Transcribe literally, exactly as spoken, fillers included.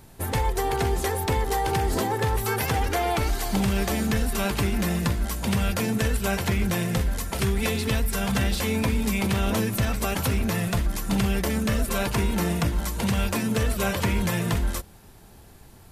Mă gândesc la tine, mă gândesc la tine. Tu ești viața mea și inima îți aparține. Mă gândesc la tine, mă gândesc la tine.